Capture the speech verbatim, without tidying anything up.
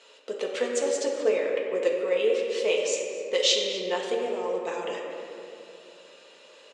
But the princess declared with a grave face that she knew nothing at all about it.